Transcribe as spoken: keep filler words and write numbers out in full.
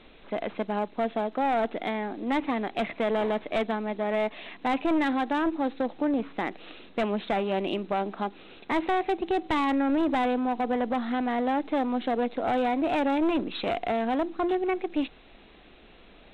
سپاه پاسارگاد نه تنها اختلالات ادامه داره بلکه نهادها هم پاسخگو نیستن به مشتریان این بانک ها. از طرف دیگه برنامه‌ای برای مقابله با حملات مشابه تو آینده ارائه نمیشه. حالا میخوام ببینم که پیش